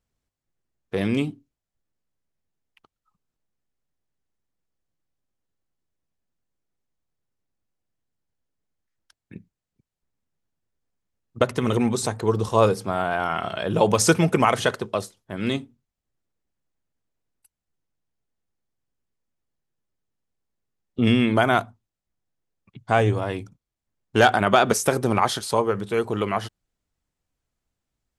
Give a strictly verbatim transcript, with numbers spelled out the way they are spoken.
فاهمني؟ بكتب من غير ما ابص على الكيبورد خالص، ما لو بصيت ممكن ما اعرفش اكتب اصلا، فاهمني؟ امم ما انا. ايوه ايوه. لا انا بقى بستخدم العشر صوابع بتوعي كلهم، عشر